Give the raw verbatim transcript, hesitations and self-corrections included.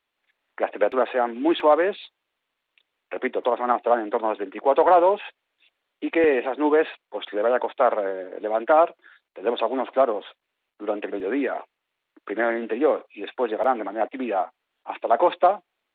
que las temperaturas sean muy suaves, repito, todas las semanas estarán en torno a los veinticuatro grados, y que esas nubes pues le vaya a costar eh, levantar. Tendremos algunos claros durante el mediodía, primero en el interior, y después llegarán de manera tímida hasta la costa,